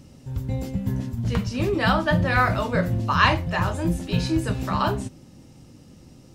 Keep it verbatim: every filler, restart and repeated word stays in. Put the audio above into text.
Did you know that there are over five thousand species of frogs?